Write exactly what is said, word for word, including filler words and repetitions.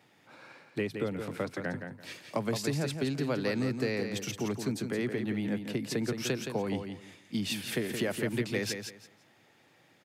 læse bøgerne for første gang. Og hvis, og hvis det her spil, det var landet, da, hvis du spoler tiden tilbage, Benjamin, og tænker du selv går i, i fjerde femte klasse,